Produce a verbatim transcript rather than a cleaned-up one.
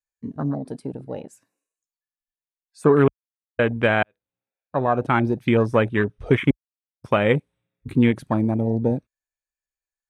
in a multitude of ways. So earlier you said that a lot of times it feels like you're pushing play. Can you explain that a little bit?